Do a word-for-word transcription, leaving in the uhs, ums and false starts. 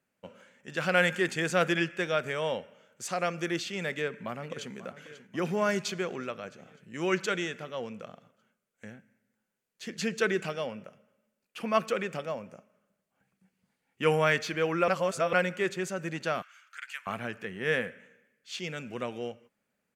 이제 하나님께 제사 드릴 때가 되어 사람들이 시인에게 말한 것입니다. 여호와의 집에 올라가자. 유월절이 다가온다. 예? 칠칠절이 다가온다. 초막절이 다가온다. 여호와의 집에 올라가서 하나님께 제사 드리자. 그렇게 말할 때에 시인은 뭐라고